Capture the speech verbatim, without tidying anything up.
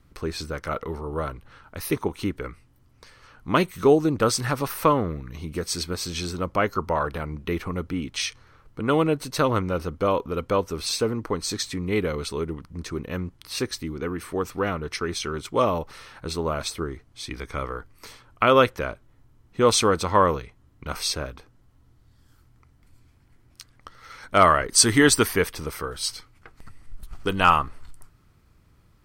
places that got overrun. I think we'll keep him. Mike Golden doesn't have a phone. He gets his messages in a biker bar down in Daytona Beach. But no one had to tell him that, the belt, that a belt of seven point six two NATO is loaded into an M sixty with every fourth round a tracer as well as the last three. See the cover. I like that. He also rides a Harley. Enough said. Alright, so here's the fifth to the first. The Nam.